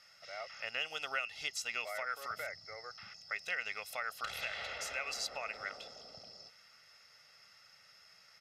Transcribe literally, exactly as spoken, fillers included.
And then when the round hits, they go fire, fire for, for effect. effect. Over. Right there, they go fire for effect. So that was a spotting round.